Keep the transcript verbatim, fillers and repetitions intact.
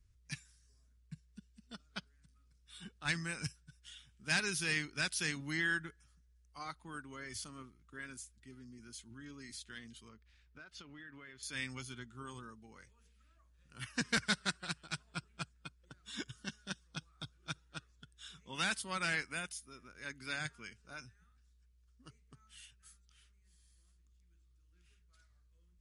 I meant that is a that's a weird, awkward way. Some of Grant is giving me this really strange look. That's a weird way of saying, was it a girl or a boy? Well, that's what I. That's the, exactly that.